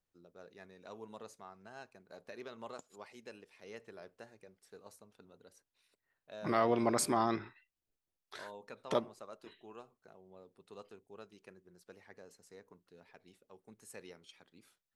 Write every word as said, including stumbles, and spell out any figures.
لا ب- يعني الأول مرة أسمع عنها كان تقريبا المرة الوحيدة اللي في حياتي لعبتها كانت في أصلا في المدرسة. انا اول مره اسمع اه. عنها. آه، وكان طبعا طب مسابقات الكورة أو بطولات الكورة دي كانت بالنسبة لي حاجة أساسية. كنت حريف أو كنت سريع مش حريف.